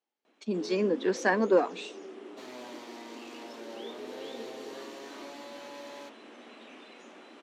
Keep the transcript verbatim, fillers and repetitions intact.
挺近的，就三个多小时。